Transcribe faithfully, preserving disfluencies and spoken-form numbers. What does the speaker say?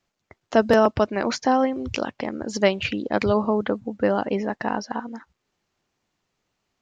Ta byla pod neustálým tlakem zvenčí a dlouhou dobu byla i zakázána.